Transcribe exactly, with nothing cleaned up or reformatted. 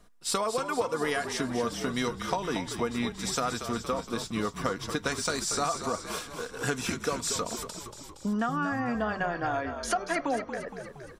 So I wonder what the reaction was from your colleagues when you decided to adopt this new approach. Did they say, Sabra, have you gone soft? No, no, no, no. Some people,